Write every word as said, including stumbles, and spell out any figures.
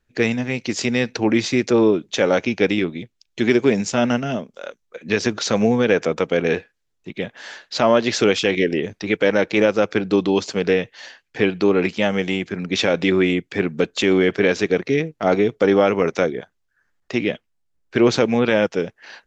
कहीं ना कहीं किसी ने थोड़ी सी तो चालाकी करी होगी। क्योंकि देखो इंसान है ना, जैसे समूह में रहता था पहले, ठीक है, सामाजिक सुरक्षा के लिए, ठीक है, पहले अकेला था, फिर दो दोस्त मिले, फिर दो लड़कियां मिली, फिर उनकी शादी हुई, फिर बच्चे हुए, फिर ऐसे करके आगे परिवार बढ़ता गया, ठीक है, फिर वो समूह रहता है।